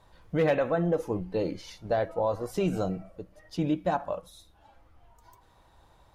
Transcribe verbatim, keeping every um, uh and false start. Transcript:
We had a wonderful dish that was seasoned with chili peppers.